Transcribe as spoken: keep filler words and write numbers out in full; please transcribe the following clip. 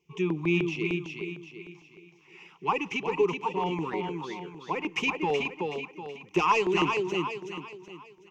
do Ouija? Why do people Why go do to palm readers? Why do people, Why do people dial in?